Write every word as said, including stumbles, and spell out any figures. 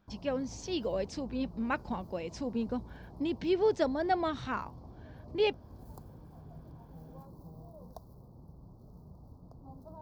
就叫阮四五个厝边毋捌看过的厝边讲，你皮肤怎么那么好？你。